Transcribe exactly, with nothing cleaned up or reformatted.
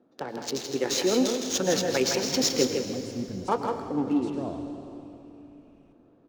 Les inspiracions són els paisatges que veiem. Poc on viu.